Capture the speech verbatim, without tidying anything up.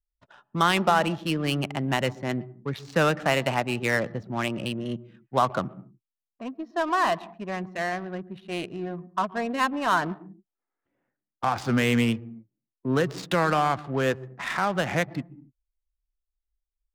Mind, body, healing, and medicine. We're so excited to have you here this morning, Amy. Welcome. Thank you so much, Peter and Sarah. I really appreciate you offering to have me on. Awesome, Amy. Let's start off with how the heck did